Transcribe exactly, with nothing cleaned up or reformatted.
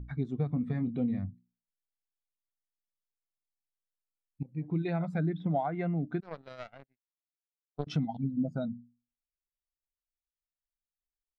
احجز وكده اكون فاهم الدنيا يعني. بيكون ليها مثلا لبس معين وكده ولا عادي؟ كوتش معين مثلا؟